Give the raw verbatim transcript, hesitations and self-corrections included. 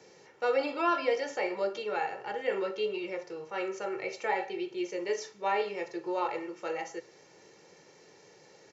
But when you grow up, you're just like working, right? Other than working, you have to find some extra activities, and that's why you have to go out and look for lessons.